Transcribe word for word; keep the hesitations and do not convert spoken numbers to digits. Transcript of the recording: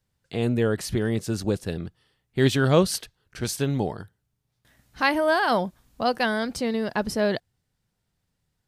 and their experiences with him. Here's your host, Tristan Moore. Hi, hello. Welcome to a new episode